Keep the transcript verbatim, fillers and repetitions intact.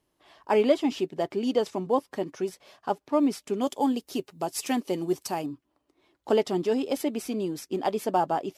a relationship that leaders from both countries have promised to not only keep but strengthen with time. Colette Wanjohi, S A B C News in Addis Ababa, Ethiopia.